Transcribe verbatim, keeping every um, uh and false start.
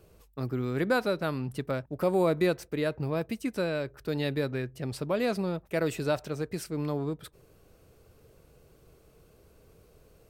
Он говорю, ребята, там, типа, у кого обед, приятного аппетита, кто не обедает, тем соболезную. Короче, завтра записываем новый выпуск.